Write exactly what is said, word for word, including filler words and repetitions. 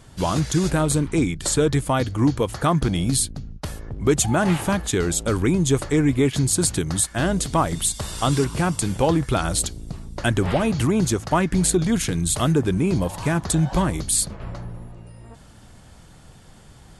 one two thousand eight certified group of companies which manufactures a range of irrigation systems and pipes under Captain Polyplast and a wide range of piping solutions under the name of Captain Pipes.